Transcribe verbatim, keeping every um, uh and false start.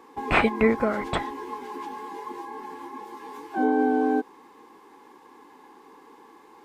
kindergarten.